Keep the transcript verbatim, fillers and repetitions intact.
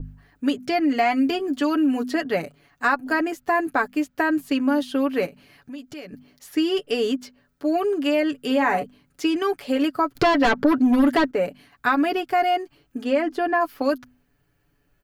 ᱢᱤᱫᱴᱮᱱ landing zone ᱢᱩᱪᱟᱹᱫ ᱨᱮ ᱟᱯᱷᱜᱟᱱᱤᱥᱛᱟᱱᱼᱯᱟᱠᱤᱥᱛᱟᱱ ᱥᱤᱢᱟᱹ ᱥᱩᱨ ᱨᱮ ᱢᱤᱫᱴᱮᱱ ᱥᱤ ᱮᱭᱤᱪ ᱯᱩᱱ ᱜᱮᱞ ᱮᱭᱟᱭ ᱪᱤᱱᱩᱠ ᱦᱮᱞᱤᱠᱟᱯᱴᱟᱨ ᱨᱟᱹᱯᱩᱫ ᱧᱩᱨ ᱠᱟᱛᱮ ᱟᱢᱮᱨᱤᱠᱟ ᱨᱮᱱ ᱜᱮᱞ ᱡᱚᱱᱟ ᱯᱷᱟᱹᱫ